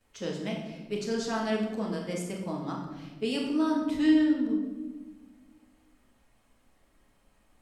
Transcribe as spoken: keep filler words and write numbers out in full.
çözmek ve çalışanlara bu konuda destek olmak ve yapılan tüm